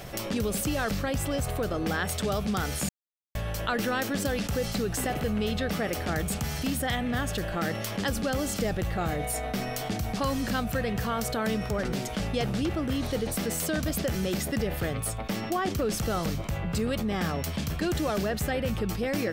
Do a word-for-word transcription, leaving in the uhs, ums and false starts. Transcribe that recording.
You will see our price list for the last twelve months. Our drivers are equipped to accept the major credit cards, Visa and MasterCard, as well as debit cards. Home comfort and cost are important, yet we believe that it's the service that makes the difference. Why postpone? Do it now. Go to our website and compare your